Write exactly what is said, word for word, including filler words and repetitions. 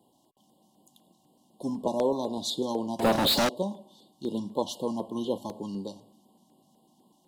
Compareu la nació a una terra seca i l'impost a una pluja fecunda.